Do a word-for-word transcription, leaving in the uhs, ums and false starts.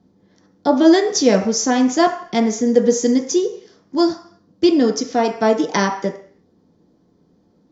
a volunteer who signs up and is in the vicinity will be notified by the app that